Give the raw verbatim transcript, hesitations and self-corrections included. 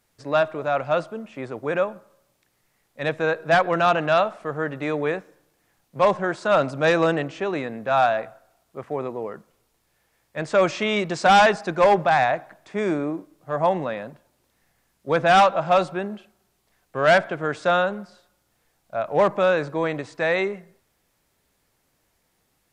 is left without a husband. She's a widow. And if the, that were not enough for her to deal with, both her sons, Mahlon and Chilion, die before the Lord. And so she decides to go back to her homeland without a husband, bereft of her sons. Uh, Orpah is going to stay